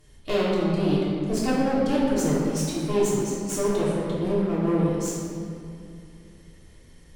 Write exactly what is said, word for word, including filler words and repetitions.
And, indeed, his government did present these two phases, so different and inharmonious.